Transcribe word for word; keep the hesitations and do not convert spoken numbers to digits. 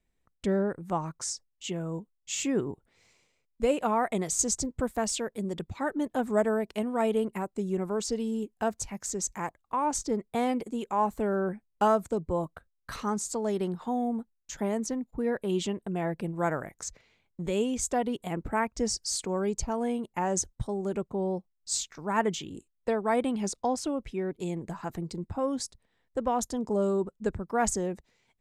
Der Vox Zhou Shu. They are an assistant professor in the Department of Rhetoric and Writing at the University of Texas at Austin and the author of the book Constellating Home, Trans and Queer Asian American Rhetorics. They study and practice storytelling as political strategy. Their writing has also appeared in The Huffington Post, The Boston Globe, The Progressive,